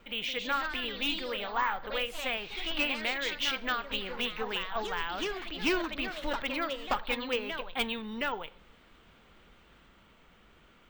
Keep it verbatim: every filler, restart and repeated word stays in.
should not be legally allowed. The way, say, gay marriage should not be legally allowed. You'd be flipping your fucking wig, and you know it.